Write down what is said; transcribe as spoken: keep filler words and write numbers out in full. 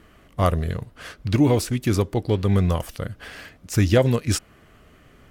армію. Друга в світі за покладами нафти. Це явно із